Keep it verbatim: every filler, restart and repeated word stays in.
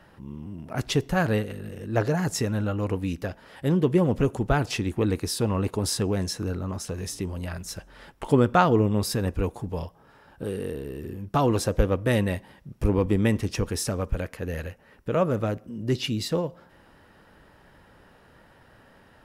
accettare la grazia nella loro vita e non dobbiamo preoccuparci di quelle che sono le conseguenze della nostra testimonianza, come Paolo non se ne preoccupò. Eh, Paolo sapeva bene probabilmente ciò che stava per accadere, però aveva deciso